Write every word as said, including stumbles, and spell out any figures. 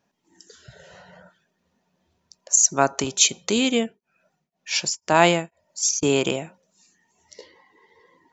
Сваты четыре, шестая серия.